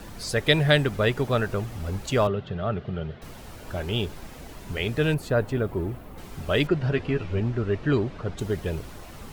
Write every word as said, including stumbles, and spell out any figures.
Second hand bike కొనటం మంచి ఆలోచన అనుకున్నాను, కానీ మెయింటెనెన్స్ ఛార్జీలకు బైక్ ధరకి రెండు రెట్లు ఖర్చు పెట్టాను.